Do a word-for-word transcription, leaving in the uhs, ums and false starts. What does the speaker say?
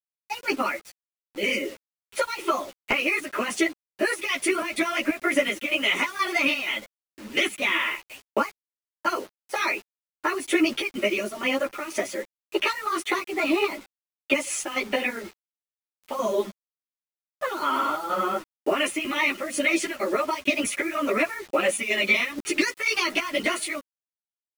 Every part. Ew. Delightful. Hey, here's a question. Who's got two hydraulic grippers and is getting the hell out of the hand? This guy. What? Oh, sorry. I was streaming kitten videos on my other processor. It kind of lost track of the hand. Guess I'd better fold. Aww. Want to see my impersonation of a robot getting screwed on the river? Want to see it again? It's a good thing I've got industrial...